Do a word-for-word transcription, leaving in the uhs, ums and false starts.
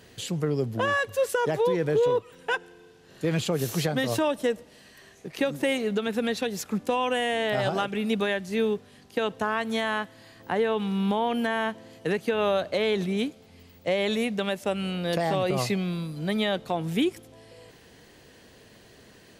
Shumë për u dhe bu. A, këtu sa bu. Ja, këtu je me shoqet. Tu je me shoqet, kush janë to? Me shoqet. Kjo këtej, do me thë me shoqet, Skrutore, Lambrini Bojaxhiu, kjo Tanja, ajo Mona, edhe kjo Eli. Eli, do me thënë, ishim në një konvikt.